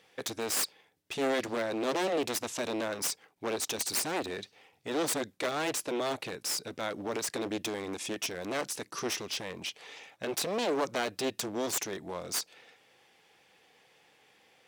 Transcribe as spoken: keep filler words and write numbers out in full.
to this period where not only does the Fed announce what it's just decided, it also guides the markets about what it's going to be doing in the future, and that's the crucial change. And to me, what that did to Wall Street was